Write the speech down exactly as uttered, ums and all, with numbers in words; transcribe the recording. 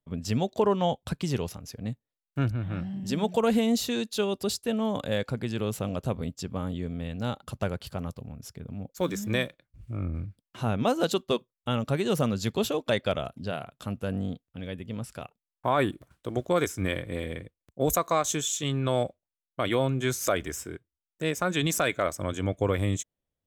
地元の柿次郎さんですよね。地元編集長としての、えー、柿次郎さんが多分一番有名な肩書きかなと思うんですけども。そうですね、うんはい、まずはちょっとあの柿次郎さんの自己紹介からじゃあ簡単にお願いできますか。はい、僕はですね、えー、大阪出身の、まあ、よんじゅっさいです。でさんじゅうにさいからその地元編集